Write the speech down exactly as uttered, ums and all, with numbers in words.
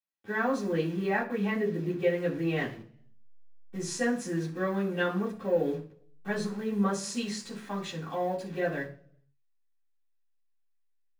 Drowsily, he apprehended the beginning of the end. His senses, growing numb with cold, presently must cease to function altogether.